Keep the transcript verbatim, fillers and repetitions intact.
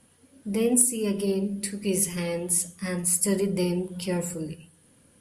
Then she again took his hands and studied them carefully.